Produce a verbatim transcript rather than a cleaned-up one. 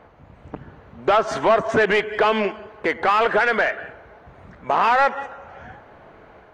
दस वर्ष से भी कम के कालखंड में भारत